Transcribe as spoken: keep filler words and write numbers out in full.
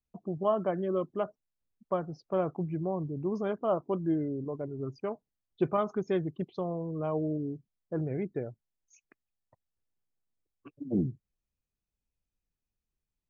pour pouvoir gagner leur place pour participer à la Coupe du Monde. Donc, vous n'avez pas la faute de l'organisation. Je pense que ces équipes sont là où elles méritent.